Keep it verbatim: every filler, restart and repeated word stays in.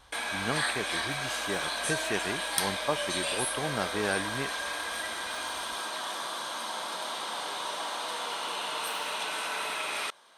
Une enquête judiciaire très serrée montra que les Bretons n'avaient allumé